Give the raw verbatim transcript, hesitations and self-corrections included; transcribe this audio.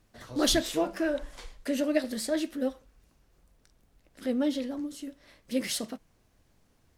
Moi, chaque fois que, que je regarde ça, je pleure. Vraiment, j'ai les larmes aux yeux, bien que je ne sois pas.